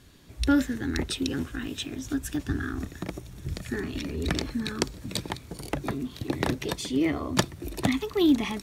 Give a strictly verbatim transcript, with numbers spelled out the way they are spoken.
Both of them are too young for high chairs. Let's get them out. Alright, here, you get him out. And here, look at you. I think we need the head